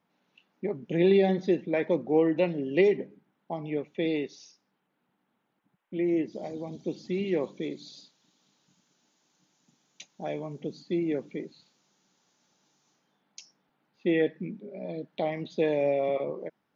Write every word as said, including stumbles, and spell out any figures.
Your brilliance is like a golden lid on your face. Please, I want to see your face. I want to see your face. See, at, at times, uh,